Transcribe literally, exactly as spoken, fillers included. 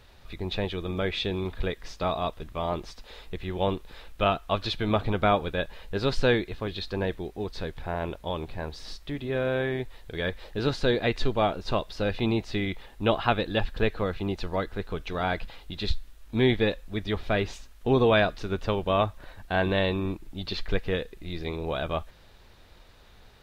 You can change all the motion, click start up, advanced if you want, but I've just been mucking about with it. There's also, if I just enable auto pan on Cam Studio, there we go, there's also a toolbar at the top, so if you need to not have it left click, or if you need to right click or drag, you just move it with your face all the way up to the toolbar and then you just click it using whatever.